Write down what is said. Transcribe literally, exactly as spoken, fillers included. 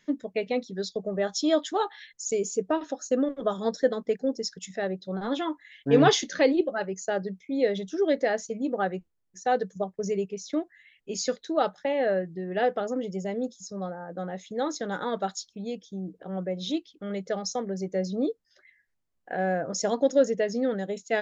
pour quelqu'un qui veut se reconvertir, tu vois, c'est, c'est pas forcément on va rentrer dans tes comptes et ce que tu fais avec ton argent. Et mmh. moi, je suis très libre avec ça. Depuis, euh, j'ai toujours été assez libre avec ça, de pouvoir poser les questions. Et surtout, après, euh, de là, par exemple, j'ai des amis qui sont dans la, dans la finance. Il y en a un en particulier qui est en Belgique. On était ensemble aux États-Unis. Euh, on s'est rencontrés aux États-Unis, on est restés